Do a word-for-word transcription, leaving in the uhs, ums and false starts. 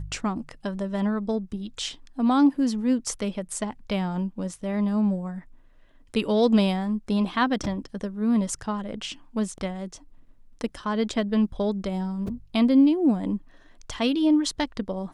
trunk of the venerable beech, among whose roots they had sat down, was there no more. The old man, the inhabitant of the ruinous cottage, was dead. The cottage had been pulled down, and a new one, tidy and respectable,